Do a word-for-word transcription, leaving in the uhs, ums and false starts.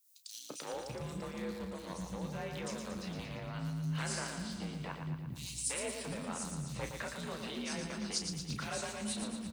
東京ということの好材料の陣営は判断していた。レースではせっかくの ジーアイ が体にの